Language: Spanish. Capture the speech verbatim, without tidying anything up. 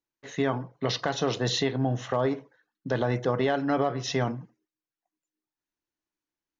Los casos de Sigmund Freud, de la editorial Nueva Visión.